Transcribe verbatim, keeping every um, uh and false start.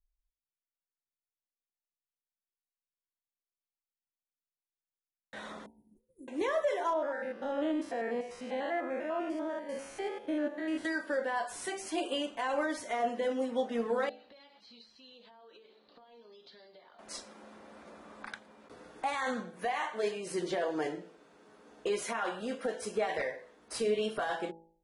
Now that all of our components are mixed together, we're going to let this sit in the freezer for about six to eight hours, and then we will be right back to see how it finally turned out. And that, ladies and gentlemen, is how you put together Tutti fucking